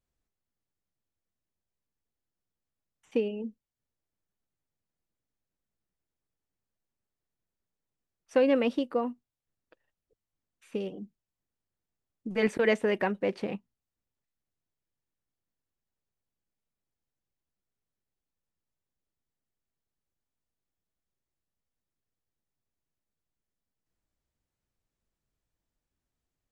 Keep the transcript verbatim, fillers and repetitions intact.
Sí, soy de México, sí, del sureste de Campeche.